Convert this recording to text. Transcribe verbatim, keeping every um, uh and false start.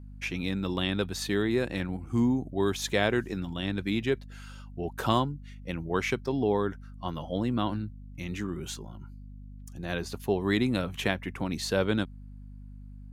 in the land of Assyria and who were scattered in the land of Egypt will come and worship the Lord on the holy mountain in Jerusalem. And that is the full reading of chapter twenty-seven of